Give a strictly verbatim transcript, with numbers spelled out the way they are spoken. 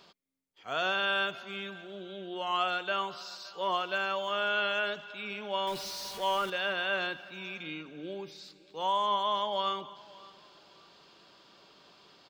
حافظوا على الصلوات والصلاة الوسطى